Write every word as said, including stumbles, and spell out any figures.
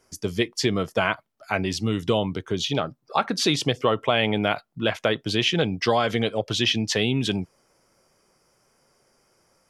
the victim of that and is moved on because, you know, I could see Smith Rowe playing in that left eight position and driving at opposition teams and